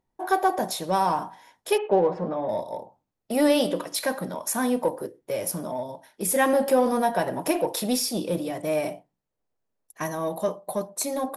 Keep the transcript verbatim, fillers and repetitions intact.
方たちは、結構その、ユーエーイー とか近くの産油国って、その、イスラム教の中でも結構厳しいエリアで、あの、こ、こっちの